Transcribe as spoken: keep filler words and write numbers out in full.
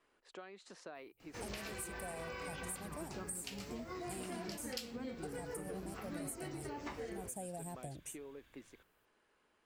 Strange to say, he's... I needed to go practice my drums. And I have to little microdose in it. And I'll tell you what happens. Purely physical.